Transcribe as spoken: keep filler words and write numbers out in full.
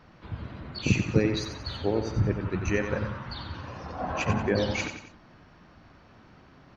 She placed fourth in the German championship.